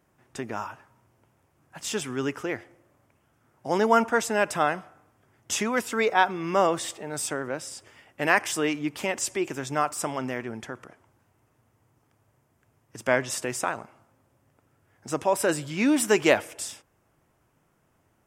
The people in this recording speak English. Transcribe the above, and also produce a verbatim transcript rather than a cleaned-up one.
to God. That's just really clear. Only one person at a time, two or three at most in a service, and actually you can't speak if there's not someone there to interpret. It's better to stay silent. And so Paul says, use the gift.